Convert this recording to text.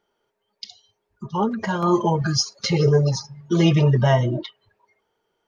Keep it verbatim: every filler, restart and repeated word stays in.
Upon Carl August Tiedeman's leaving the band.